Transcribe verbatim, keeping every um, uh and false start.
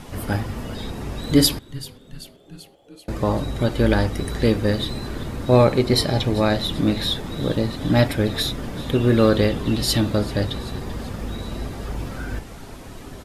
five. This this this this this called proteolytic cleavage, or it is otherwise mixed with a matrix to be loaded in the sample set.